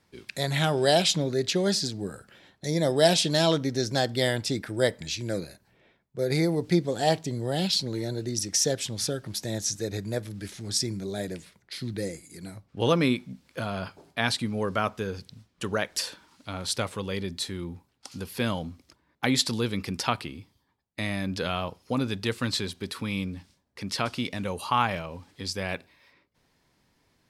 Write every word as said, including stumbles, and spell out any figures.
and how rational their choices were. And, you know, rationality does not guarantee correctness. You know that. But here were people acting rationally under these exceptional circumstances that had never before seen the light of true day, you know? Well, let me uh, ask you more about the direct uh, stuff related to the film. I used to live in Kentucky, and uh, one of the differences between Kentucky and Ohio is that